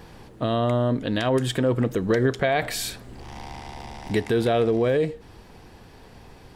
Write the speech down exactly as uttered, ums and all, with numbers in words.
Um, and now we're just going to open up the regular packs. Get those out of the way.